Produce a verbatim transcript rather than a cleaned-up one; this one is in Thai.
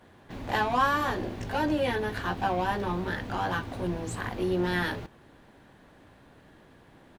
แปลว่าก็ดีนะคะแปลว่าน้องหมาก็รักคุณสาดีมาก